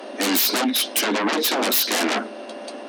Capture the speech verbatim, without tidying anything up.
is linked to the retinal scanner